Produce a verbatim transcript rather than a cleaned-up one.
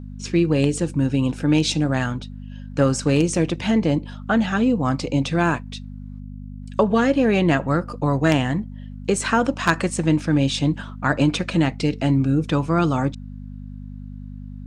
three ways of moving information around. Those ways are dependent on how you want to interact. A wide area network, or W A N, is how the packets of information are interconnected and moved over a large